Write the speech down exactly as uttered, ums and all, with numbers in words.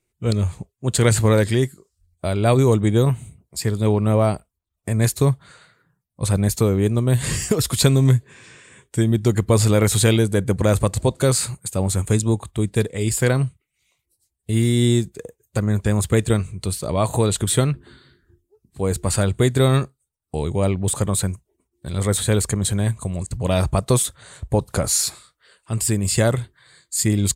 Bueno, muchas gracias por darle clic al audio o al video. Si eres nuevo o nueva en esto, o sea, en esto de viéndome o escuchándome, te invito a que pases a las redes sociales de Temporadas Patos Podcast. Estamos en Facebook, Twitter e Instagram. Y también tenemos Patreon. Entonces, abajo en la descripción puedes pasar el Patreon o igual buscarnos en, en las redes sociales que mencioné como Temporadas Patos Podcast. Antes de iniciar, si los